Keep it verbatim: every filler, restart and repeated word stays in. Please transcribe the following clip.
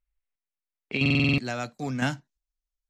En la vacuna